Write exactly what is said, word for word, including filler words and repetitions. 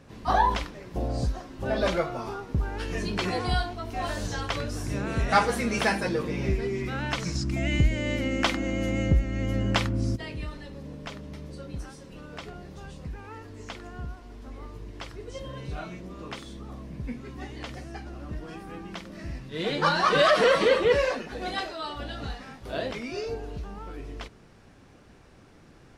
Oh! Talaga ba? Hindi ko yun pa-fall tapos... Tapos hindi sasaluhin. Lagi ako nag-upo. So, minsan sabihin ko yung nag-show. Bibili naman siya. Daming utos. Ang boyfriend niyo. Eh? Ginagawa mo naman. Ay?